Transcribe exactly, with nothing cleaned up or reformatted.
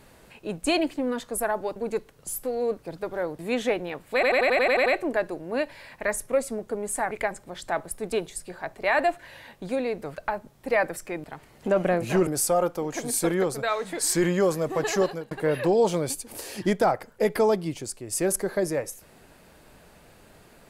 И денег немножко заработать будет студер. Доброе утро. Движение. В, в, в, в, в этом году мы расспросим у комиссара американского штаба студенческих отрядов Юлии Дов. Отрядовское утро. Доброе утро. Юлия, комиссар — это очень комиссар, серьезно, да, очень... серьезная, почетная такая должность. Итак, экологические, сельскохозяйство.